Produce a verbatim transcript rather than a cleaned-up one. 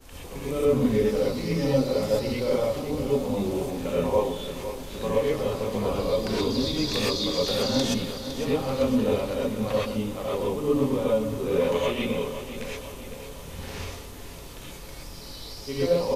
Sebenarnya menjadi ini antara ketika untuk mengumumkan paus sebagai bahasa pembahasan musik berbasis nasi yang akan menjalankan invasi atau pendudukan ke daerah timur.